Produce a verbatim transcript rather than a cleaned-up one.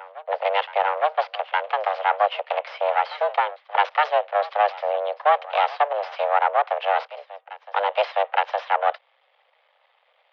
Например, в первом выпуске фронтенд-разработчик Алексей Васюта рассказывает про устройство Unicode и особенности его работы в JavaScript. Он описывает процесс работы